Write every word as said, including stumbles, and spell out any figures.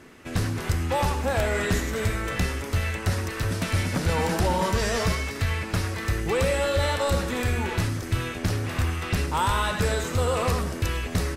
for Perry Street. No one else will ever do. I just love